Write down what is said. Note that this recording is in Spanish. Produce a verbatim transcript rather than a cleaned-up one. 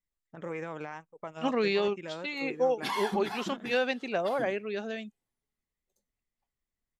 Un ruido blanco, cuando Un no tengo ruido, ventilador, sí, ruido o, blanco. o- o incluso un ruido de ventilador, hay ruidos de ventilador.